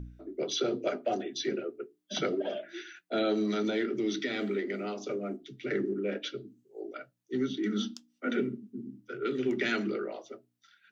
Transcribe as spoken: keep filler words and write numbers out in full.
I got served by bunnies, you know, but so what? Um, and they, there was gambling, and Arthur liked to play roulette and all that. He was he was quite a, a little gambler, Arthur.